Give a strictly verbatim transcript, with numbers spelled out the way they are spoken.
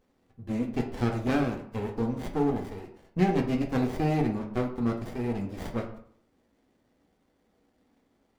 vilket karriär är omstående. Nu med digitalisering och automatisering i svart